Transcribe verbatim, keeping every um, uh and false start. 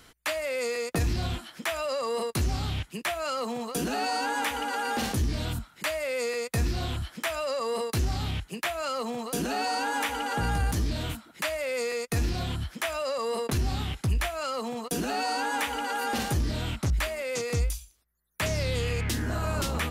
Yeah. No, no, no. Yeah. No, no, no. Yeah. No, no, no.